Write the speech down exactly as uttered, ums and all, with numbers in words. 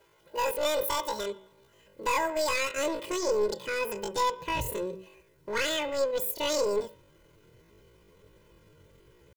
Those men said to him, Though we are unclean because of the dead person, why are we restrained